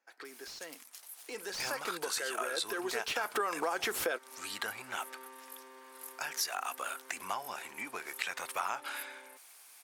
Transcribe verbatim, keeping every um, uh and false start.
exactly the same. In the second book I read, there was a chapter on Roger Federer. Wieder hinab. Als er aber die Mauer hinübergeklettert war,